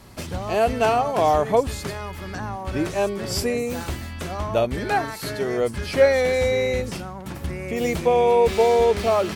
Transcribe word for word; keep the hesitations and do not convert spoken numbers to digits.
And now our host, the M C, the master of chains, Filippo Boltaggio.